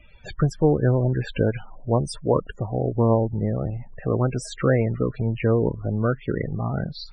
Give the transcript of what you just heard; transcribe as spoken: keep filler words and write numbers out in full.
This principle, ill understood, once warped the whole world nearly, till it went astray, invoking Jove and Mercury and Mars.